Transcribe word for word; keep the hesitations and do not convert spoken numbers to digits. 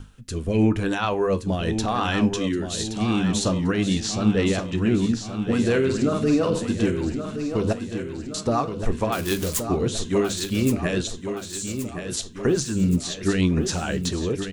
Devote an hour of my time to your scheme some rainy Sunday afternoon when there is nothing else to do. For that stock provided, of course, your scheme has your scheme has prison string tied to it.